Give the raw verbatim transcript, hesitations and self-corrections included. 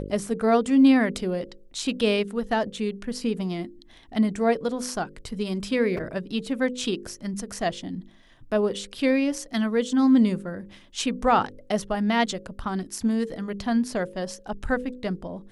As the girl drew nearer to it, she gave, without Jude perceiving it, an adroit little suck to the interior of each of her cheeks in succession, by which curious and original maneuver she brought, as by magic upon its smooth and rotund surface, a perfect dimple,